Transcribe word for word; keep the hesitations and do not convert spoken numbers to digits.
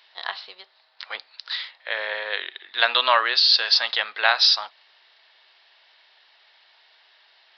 assez vite. Oui. Euh, Lando Norris, cinquième place.